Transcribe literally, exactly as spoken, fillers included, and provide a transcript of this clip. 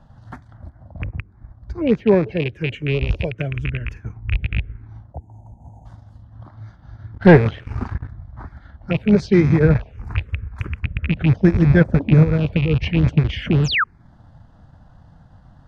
Tell me if you weren't paying attention when I thought that was a bear too. Anyway, nothing to see here. A completely different note. I have to go change my shirt.